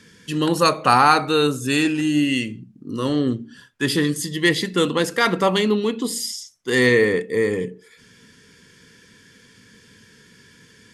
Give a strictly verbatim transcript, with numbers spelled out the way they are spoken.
de mãos atadas, ele não deixa a gente se divertir tanto. Mas, cara, tava indo muito. é, é,